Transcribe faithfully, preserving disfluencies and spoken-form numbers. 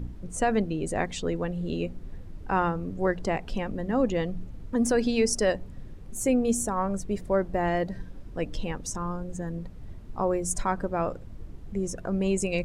seventies, actually, when he um, worked at Camp Manojan. And so he used to sing me songs before bed, like camp songs, and always talk about these amazing